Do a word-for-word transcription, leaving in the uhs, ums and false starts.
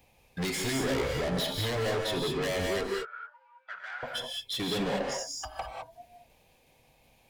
The freeway runs parallel to the Grand River to the north.